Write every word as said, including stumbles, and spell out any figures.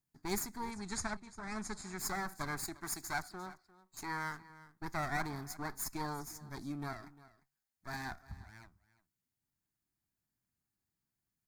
Basically, we just have people on such as yourself that are super successful share with our audience what skills that you know that